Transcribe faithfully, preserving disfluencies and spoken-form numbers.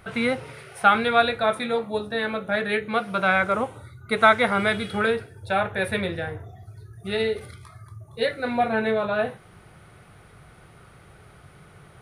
है। सामने वाले काफ़ी लोग बोलते हैं अहमद भाई रेट मत बताया करो कि ताकि हमें भी थोड़े चार पैसे मिल जाएं। ये एक नंबर रहने वाला है।